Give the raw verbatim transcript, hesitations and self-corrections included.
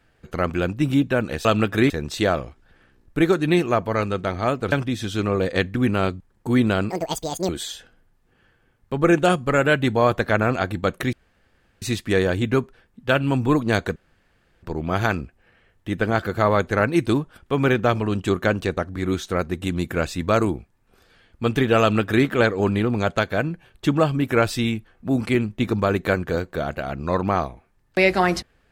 keterampilan tinggi dan S dalam negeri esensial. Berikut ini laporan tentang hal yang disusun oleh Edwina Guinan untuk S B S News. Pemerintah berada di bawah tekanan akibat krisis biaya hidup dan memburuknya perumahan. Di tengah kekhawatiran itu, pemerintah meluncurkan cetak biru strategi migrasi baru. Menteri Dalam Negeri Claire O'Neil mengatakan jumlah migrasi mungkin dikembalikan ke keadaan normal. We are going to